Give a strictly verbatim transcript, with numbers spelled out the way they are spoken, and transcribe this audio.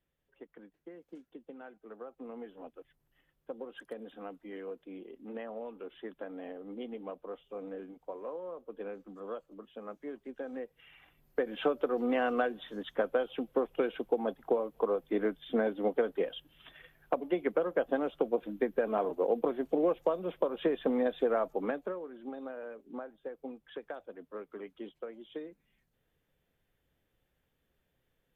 και κριτική και, και την άλλη πλευρά του νομίσματος. Θα μπορούσε κανείς να πει ότι ναι, όντως ήταν μήνυμα προς τον ελληνικό λαό. Από την άλλη πλευρά θα μπορούσε να πει ότι ήταν περισσότερο μια ανάλυση της κατάστασης προς το εσωκομματικό ακροατήριο της Νέας Δημοκρατίας. Από εκεί και πέρα ο καθένας τοποθετείται ανάλογα. Ο Πρωθυπουργός πάντως παρουσίασε μια σειρά από μέτρα, ορισμένα μάλιστα έχουν ξεκάθαρη προεκλογική στόχηση.